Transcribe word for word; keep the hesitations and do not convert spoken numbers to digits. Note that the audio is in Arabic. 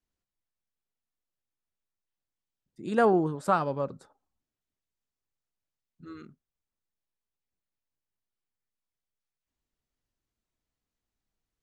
تقيلة وصعبة برضه. مم.